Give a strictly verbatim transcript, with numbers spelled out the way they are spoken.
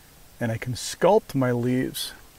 and I can sculpt my leaves